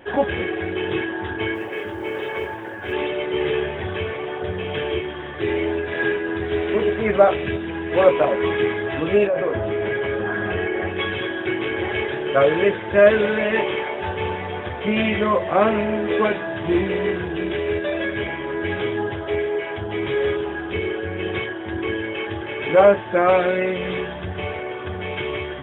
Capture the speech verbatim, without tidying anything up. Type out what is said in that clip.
Tutti va, buona tarde, duemiladodici. Dalle stelle fino al quattro. La sai